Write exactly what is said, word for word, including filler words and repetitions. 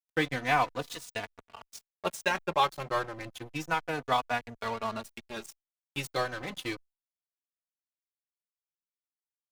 figuring out, let's just stack the box. Let's stack the box on Gardner Minshew. He's not going to drop back and throw it on us because he's Gardner Minshew.